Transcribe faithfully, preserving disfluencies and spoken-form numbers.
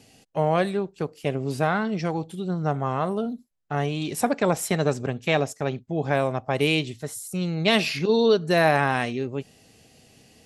olho o que eu quero usar, jogo tudo dentro da mala. Aí, sabe aquela cena das branquelas que ela empurra ela na parede, e faz assim, me ajuda! E eu vou